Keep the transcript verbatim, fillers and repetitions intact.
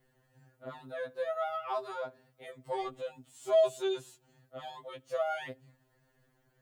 and that there are other important sources uh, which I